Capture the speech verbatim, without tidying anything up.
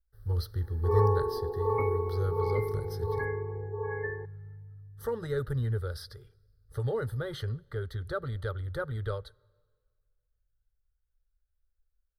Most people within that city are observers of that city. From the Open University. For more information, go to w w w dot